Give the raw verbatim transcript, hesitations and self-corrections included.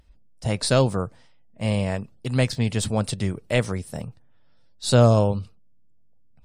takes over, and it makes me just want to do everything. So